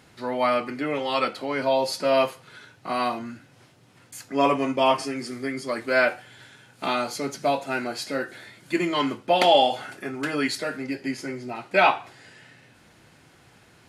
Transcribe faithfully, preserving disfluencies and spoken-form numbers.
for a while. I've been doing a lot of toy haul stuff, um, a lot of unboxings and things like that. Uh, so it's about time I start getting on the ball and really starting to get these things knocked out.